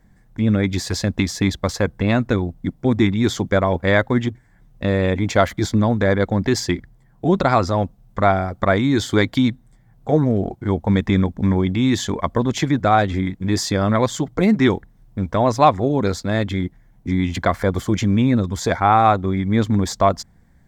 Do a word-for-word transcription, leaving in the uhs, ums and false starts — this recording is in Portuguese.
vindo aí de sessenta e seis para setenta, o que poderia superar o recorde, é, a gente acha que isso não deve acontecer. Outra razão para isso é que, como eu comentei no, no início, a produtividade nesse ano ela surpreendeu. Então as lavouras, né, de, de, de café do sul de Minas, do Cerrado e mesmo no estado